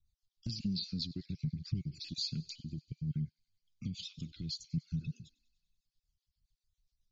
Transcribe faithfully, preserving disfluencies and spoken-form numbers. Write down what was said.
Business has really improved, he said to the boy after the custom had.